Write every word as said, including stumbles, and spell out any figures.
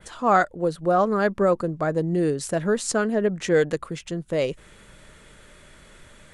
heart was well nigh broken by the news that her son had abjured the Christian faith.